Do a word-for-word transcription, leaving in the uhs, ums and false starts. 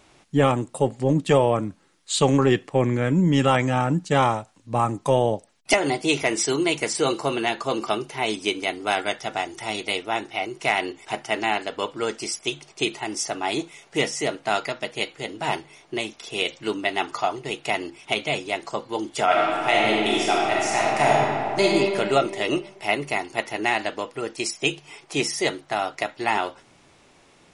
อย่างครบวงจรทรงฤทธิ์ผลเงินมีรายงานจากบางกอกเจ้าหน้าที่ขั้นสูงในกระทรวงคมนาคมของไทยยืนยันว่ารัฐบาลไทยได้วางแผนการพัฒนาระบบโลจิสติกส์ที่ทันสมัยเพื่อเชื่อมต่อกับประเทศเพื่อนบ้านในเขตลุ่มแม่น้ำของด้วยกันให้ได้อย่างครบวงจรภายในปีสองพันสามสิบเก้าได้นี้ก็รวมถึงแผนการพัฒนาระบบโลจิสติกส์ที่เชื่อมต่อกับลาว